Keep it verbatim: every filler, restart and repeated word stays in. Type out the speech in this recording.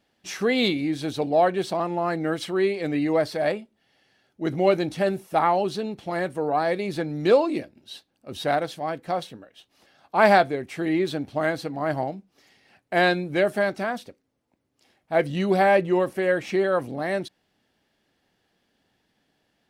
Trees is the largest online nursery in the U S A, with more than ten thousand plant varieties and millions of satisfied customers. I have their trees and plants at my home, and they're fantastic. Have you had your fair share of land